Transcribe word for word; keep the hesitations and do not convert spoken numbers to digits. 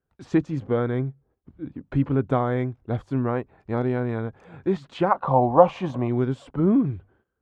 cities burning, people are dying left and right, yada yada yada. This jackhole rushes me with a spoon.